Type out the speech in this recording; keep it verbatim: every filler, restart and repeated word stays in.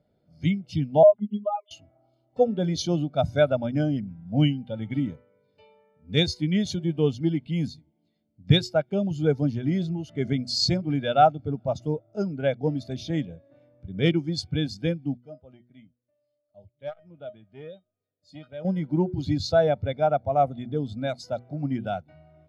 vinte e nove de março, com um delicioso café da manhã e muita alegria. Neste início de dois mil e quinze, destacamos o evangelismo que vem sendo liderado pelo pastor André Gomes Teixeira, primeiro vice-presidente do Campo Alecrim. Ao término da B D, se reúne grupos e sai a pregar a palavra de Deus nesta comunidade.